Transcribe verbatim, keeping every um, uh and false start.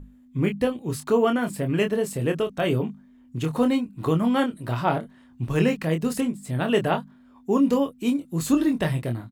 ᱢᱤᱫᱴᱟᱝ ᱩᱥᱠᱟᱹᱣᱟᱱᱟᱜ ᱥᱮᱢᱞᱮᱫ ᱨᱮ ᱥᱮᱞᱮᱫᱚᱜ ᱛᱟᱭᱚᱢ ᱡᱚᱠᱷᱚᱱ ᱤᱧ ᱜᱚᱱᱚᱝᱼᱟᱱ ᱜᱟᱦᱟᱨ ᱵᱷᱟᱹᱞᱟᱹᱭ ᱠᱟᱹᱭᱫᱩᱥ ᱤᱧ ᱥᱮᱬᱟ ᱞᱮᱫᱟ ᱩᱱᱫᱚ ᱤᱧ ᱩᱥᱩᱞ ᱨᱤᱧ ᱛᱟᱦᱮᱸ ᱠᱟᱱᱟ ᱾